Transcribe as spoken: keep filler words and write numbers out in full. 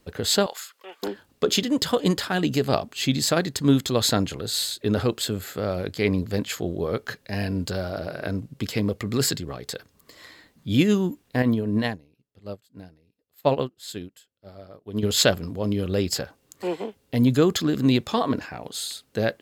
like herself. Mm-hmm. But she didn't t- entirely give up. She decided to move to Los Angeles in the hopes of uh, gaining vengeful work and uh, and became a publicity writer. You and your nanny, beloved nanny, followed suit uh, when you were seven, one year later. Mm-hmm. And you go to live in the apartment house that